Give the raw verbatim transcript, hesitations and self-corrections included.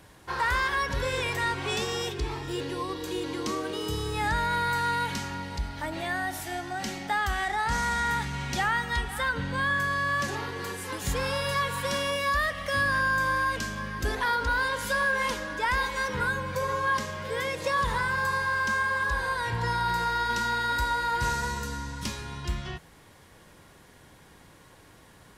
Tak binabi hidup di dunia hanya sementara. Jangan sampai sia-siakan beramal soleh, jangan membuat kejahatan.